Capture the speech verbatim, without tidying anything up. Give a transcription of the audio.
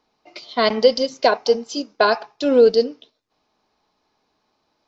handed his captaincy back to Rudin.